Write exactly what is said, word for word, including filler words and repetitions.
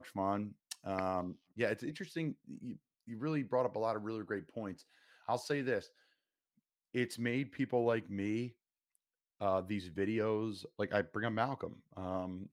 fun. Um, yeah, it's interesting. You, you really brought up a lot of really great points. I'll say this. It's made people like me, uh, these videos, like I bring up Malcolm. Um,